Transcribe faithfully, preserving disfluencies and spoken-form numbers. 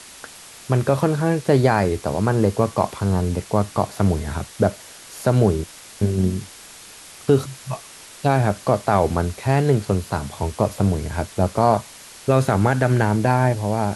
มันก็ค่อนข้างจะใหญ่แต่ว่ามันเล็กกว่าเกาะพังงานเล็กกว่าเกาะสมุยอะครับแบบสมุยอืมคือใช่ครับเกาะเต่ามันแค่หนึ่งส่วนสามของเกาะสมุยอะครับแล้วก็เราสามารถดำน้ำได้เพราะว่า